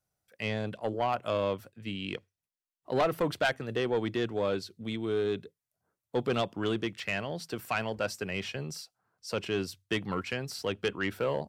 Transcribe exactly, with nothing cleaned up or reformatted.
And a lot of the, a lot of folks back in the day, what we did was we would open up really big channels to final destinations, such as big merchants like Bitrefill,